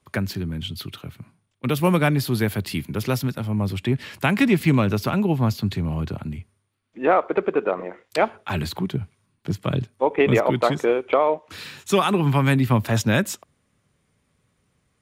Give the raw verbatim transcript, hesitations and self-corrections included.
ganz viele Menschen zutreffen. Und das wollen wir gar nicht so sehr vertiefen. Das lassen wir jetzt einfach mal so stehen. Danke dir vielmals, dass du angerufen hast zum Thema heute, Andi. Ja, bitte, bitte, Daniel. Ja? Alles Gute. Bis bald. Okay, dir auch. Danke. Ciao. So, anrufen vom Handy vom Festnetz.